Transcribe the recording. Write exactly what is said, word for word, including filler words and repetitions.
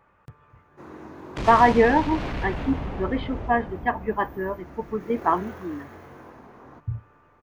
Par ailleurs, un kit de réchauffage de carburateur est proposé par l'usine.